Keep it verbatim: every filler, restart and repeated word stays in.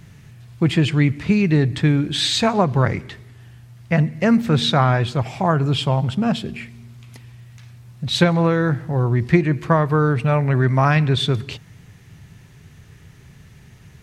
which is repeated to celebrate and emphasize the heart of the song's message. And similar or repeated proverbs not only remind us of